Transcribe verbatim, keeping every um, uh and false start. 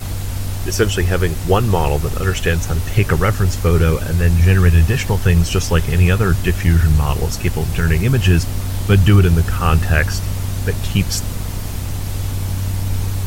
essentially having one model that understands how to take a reference photo and then generate additional things just like any other diffusion model is capable of generating images, but do it in the context that keeps